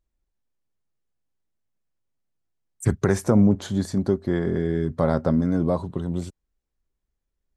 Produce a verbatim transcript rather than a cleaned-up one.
Se presta mucho, yo siento que para también el bajo, por ejemplo,